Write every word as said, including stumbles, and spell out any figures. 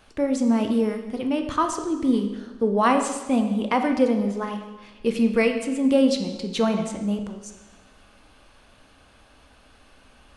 whispers in my ear that it may possibly be the wisest thing he ever did in his life if he breaks his engagement to join us at Naples.